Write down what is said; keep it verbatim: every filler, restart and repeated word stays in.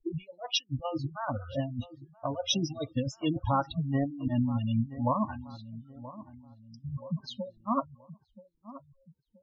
the election does matter, and elections like this impact many, many, many lives. This will not.